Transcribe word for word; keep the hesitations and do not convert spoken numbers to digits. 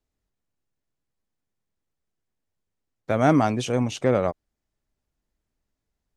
تمام، ما عنديش اي مشكله.